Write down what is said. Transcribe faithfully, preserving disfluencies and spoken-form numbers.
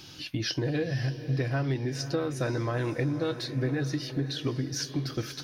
Wie schnell der Herr Minister seine Meinung ändert, wenn er sich mit Lobbyisten trifft.